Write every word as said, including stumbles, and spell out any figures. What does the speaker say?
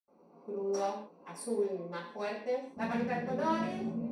crudo, azul, más fuerte. La palita de colores.